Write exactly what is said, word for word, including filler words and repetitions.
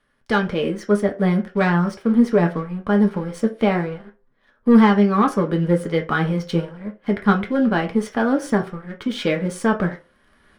Dantes was at length roused from his reverie by the voice of Feria, who, having also been visited by his jailer, had come to invite his fellow-sufferer to share his supper.